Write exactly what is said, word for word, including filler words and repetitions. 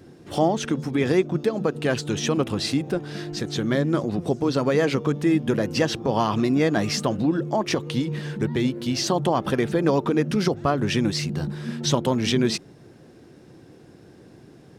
France que vous pouvez réécouter en podcast sur notre site. Cette semaine, on vous propose un voyage aux côtés de la diaspora arménienne à Istanbul, en Turquie, le pays qui, cent ans après les faits, ne reconnaît toujours pas le génocide. cent ans du génocide.